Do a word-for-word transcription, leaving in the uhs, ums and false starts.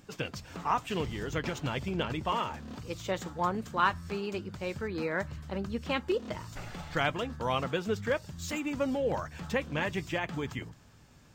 Optional years are just nineteen ninety-five dollars. It's just one flat fee that you pay per year. I mean, you can't beat that. Traveling or on a business trip? Save even more. Take Magic Jack with you.